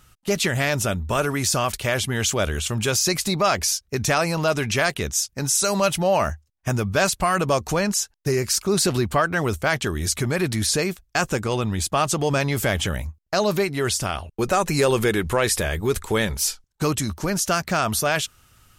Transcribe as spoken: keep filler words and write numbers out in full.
Get your hands on buttery soft cashmere sweaters from just sixty bucks, Italian leather jackets, and so much more. And the best part about Quince, they exclusively partner with factories committed to safe, ethical, and responsible manufacturing. Elevate your style without the elevated price tag with Quince. Go to quince.com slash